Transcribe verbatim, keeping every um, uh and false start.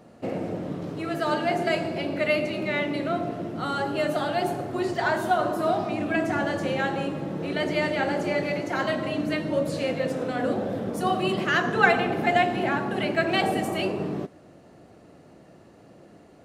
He was always like encouraging and you know uh, he has always pushed us also. Meer kuda chala cheyali, ila cheyali, ala cheyali ani chala dreams and hopes share cheskunnadu. So we'll have to identify that, we have to recognize this thing.